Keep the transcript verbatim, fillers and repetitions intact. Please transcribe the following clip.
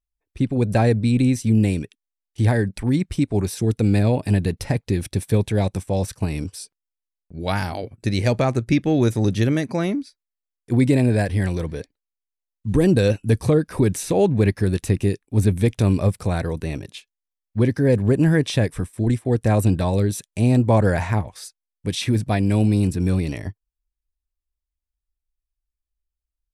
people with diabetes, you name it. He hired three people to sort the mail and a detective to filter out the false claims. Wow. Did he help out the people with legitimate claims? We get into that here in a little bit. Brenda, the clerk who had sold Whitaker the ticket, was a victim of collateral damage. Whitaker had written her a check for forty-four thousand dollars and bought her a house, but she was by no means a millionaire.